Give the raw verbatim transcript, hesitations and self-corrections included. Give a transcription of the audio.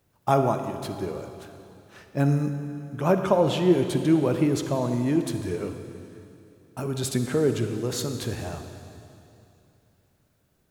I want you to do it. And God calls you to do what he is calling you to do. I would just encourage you to listen to him.